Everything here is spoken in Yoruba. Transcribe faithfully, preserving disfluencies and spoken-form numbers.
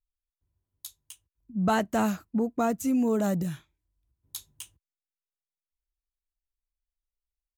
Bàtà pupa tí mo rà dà?